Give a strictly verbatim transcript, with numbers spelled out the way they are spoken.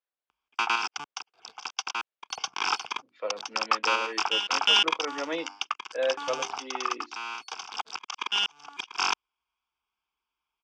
Fala pra minha mãe dela aí, tá procurando minha mãe, é, te fala que